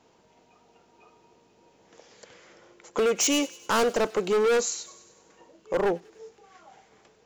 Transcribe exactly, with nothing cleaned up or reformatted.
включи антропогенез ру